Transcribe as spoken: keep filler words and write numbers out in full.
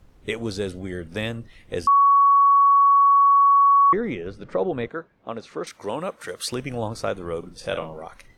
It was as weird then as... Here he is, the troublemaker, on his first grown-up trip, sleeping alongside the road with his head on a rock.